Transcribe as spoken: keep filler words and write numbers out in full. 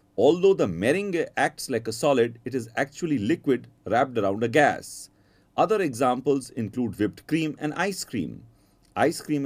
Although the meringue acts like a solid, it is actually liquid wrapped around a gas. Other examples include whipped cream and ice cream. Ice cream